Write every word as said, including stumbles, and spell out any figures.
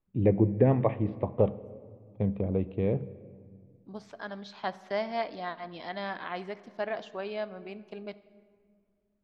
لقدام راح يستقر. فهمتي علي كيف؟ بص انا مش حاساها، يعني انا عايزاك تفرق شويه ما بين كلمه